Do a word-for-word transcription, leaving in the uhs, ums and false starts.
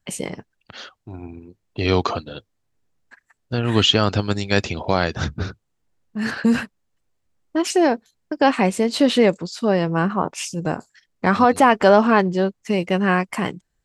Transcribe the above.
些。嗯，也有可能。那如果是这样，他们应该挺坏的。但是那个海鲜确实也不错，也蛮好吃的。然后嗯，价格的话，你就可以跟他砍